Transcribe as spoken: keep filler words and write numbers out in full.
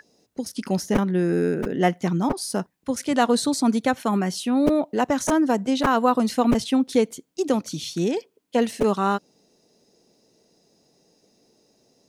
Pour ce qui concerne le, l'alternance, pour ce qui est de la ressource handicap formation, la personne va déjà avoir une formation qui est identifiée, qu'elle fera